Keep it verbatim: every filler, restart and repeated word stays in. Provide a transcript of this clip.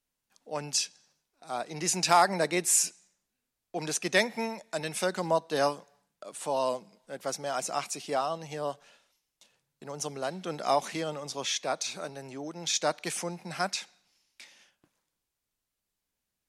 Und äh, in diesen Tagen, da geht es um das Gedenken an den Völkermord, der vor etwas mehr als achtzig Jahren hier in unserem Land und auch hier in unserer Stadt an den Juden stattgefunden hat.